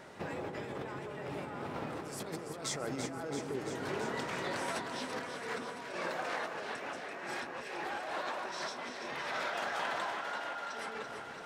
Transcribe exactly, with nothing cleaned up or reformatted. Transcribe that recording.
This restaurant, you very big.